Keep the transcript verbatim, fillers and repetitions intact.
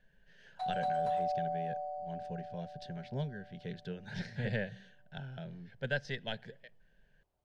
I don't know that he's going to be at one forty-five for too much longer if he keeps doing that. Yeah. um, but that's it. Like,